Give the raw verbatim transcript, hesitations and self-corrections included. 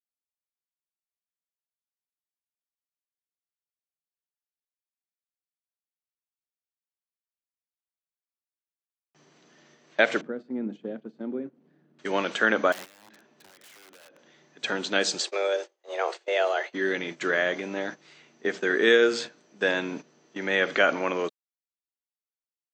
After pressing in the shaft assembly, you want to turn it by hand to make sure that it turns nice and smooth and you don't fail or hear any drag in there. If there is, then you may have gotten one of those